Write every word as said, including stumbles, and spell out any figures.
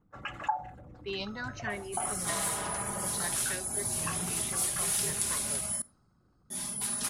The Indo-Chinese Peninsula was left over to the Asian continent proper.